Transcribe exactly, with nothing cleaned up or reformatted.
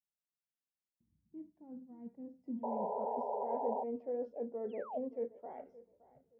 This caused writers to dream of his past adventures aboard the "Enterprise".